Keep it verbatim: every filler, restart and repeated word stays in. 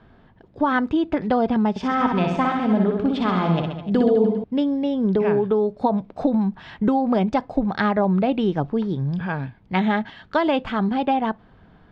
ความที่โดยธรรมชาติเนี่ยสร้างให้มนุษย์ผู้ชายเนี่ยดูนิ่งๆดูดูคุมคุมดูเหมือนจะคุมอารมณ์ได้ดีกับผู้หญิงนะคะก็เลยทำให้ได้รับ